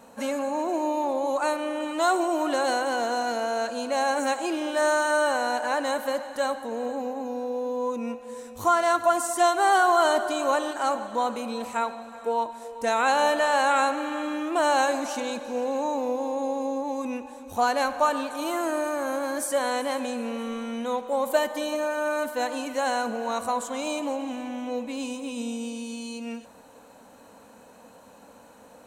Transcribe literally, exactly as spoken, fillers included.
أنه لا إله إلا أنا فاتقون خلق السماوات والأرض بالحق تعالى عما يشركون خلق الإنسان من نطفة فإذا هو خصيم مبين